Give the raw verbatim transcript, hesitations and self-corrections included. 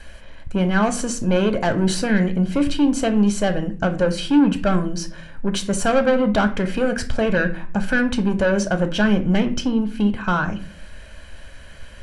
The analysis made at Lucerne in fifteen seventy-seven of those huge bones, which the celebrated Doctor Felix Plater affirmed to be those of a giant nineteen feet high.